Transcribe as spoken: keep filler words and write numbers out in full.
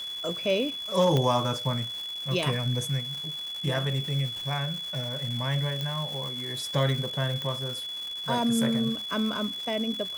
Okay? Oh, wow, that's funny. Okay, yeah. I'm listening. Do you yeah. have anything in plan, uh, in mind right now, or you're starting the planning process right um, this second? I'm, I'm planning the